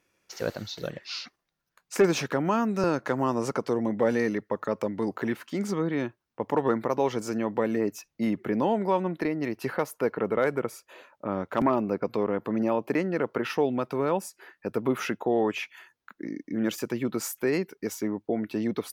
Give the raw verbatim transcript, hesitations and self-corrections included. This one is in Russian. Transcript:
в этом сезоне. Следующая команда, команда, за которую мы болели, пока там был Клифф Кингсбери. Попробуем продолжить за него болеть и при новом главном тренере. Техас Тек Ред Райдерс. Команда, которая поменяла тренера. Пришел Мэтт Уэллс. Это бывший коуч университета Юта Стейт. Если вы помните, Юта